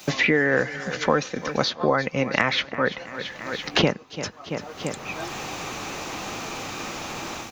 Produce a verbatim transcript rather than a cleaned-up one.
The Fuhrer Forsyth was born in Ashford, Kent.